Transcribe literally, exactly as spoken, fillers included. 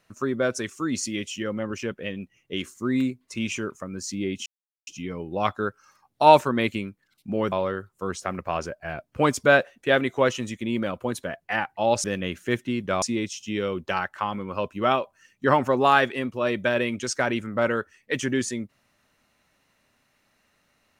free bets, a free C H G O membership, and a free t-shirt from the C H G O locker, all for making more than a dollar first time deposit at PointsBet. If you have any questions, you can email PointsBet at also then a fifty dollars C H G O dot com and we'll help you out. You're home for live in-play betting. Just got even better. Introducing